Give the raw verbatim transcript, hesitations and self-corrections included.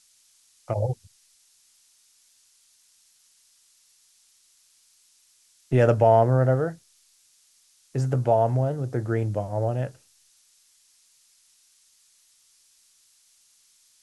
Oh. Yeah, the bomb or whatever. Is it the bomb one with the green bomb on it?